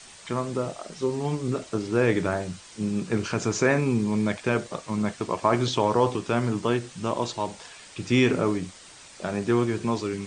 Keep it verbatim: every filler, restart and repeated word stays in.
الكلام ده عايز اقول لهم لا، ازاي يا جدعان؟ إن الخسسان وانك تبقى وانك تبقى في عجز سعرات وتعمل دايت ده اصعب كتير قوي. يعني دي وجهة نظري.